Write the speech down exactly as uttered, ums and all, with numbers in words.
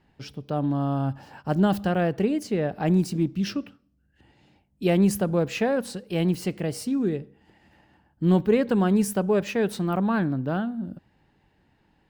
что там э, одна, вторая, третья, они тебе пишут, и они с тобой общаются, и они все красивые, но при этом они с тобой общаются нормально, да?